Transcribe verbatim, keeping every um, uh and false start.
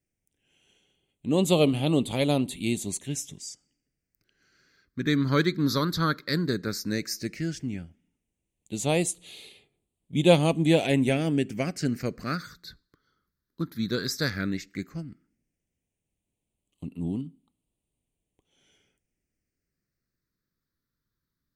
In unserem Herrn und Heiland Jesus Christus. Mit dem heutigen Sonntag endet das nächste Kirchenjahr. Das heißt, wieder haben wir ein Jahr mit Warten verbracht und wieder ist der Herr nicht gekommen. Und nun?